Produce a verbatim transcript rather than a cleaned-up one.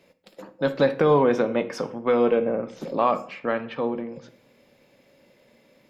The plateau is a mix of wilderness, large ranch holdings.